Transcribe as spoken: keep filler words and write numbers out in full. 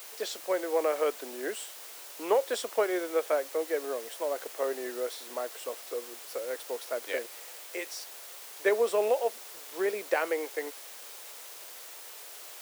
Disappointed when I heard the news. Not disappointed in the fact, don't get me wrong, it's not like a Pony versus Microsoft or Xbox type yeah. thing. It's, there was a lot of really damning things